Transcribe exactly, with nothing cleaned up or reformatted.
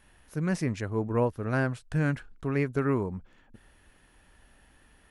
The messenger who brought the lamps turned to leave the room.